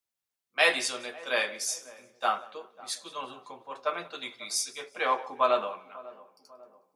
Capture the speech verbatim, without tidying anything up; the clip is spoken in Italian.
Madison e Travis, intanto, discutono sul comportamento di Chris che preoccupa la donna.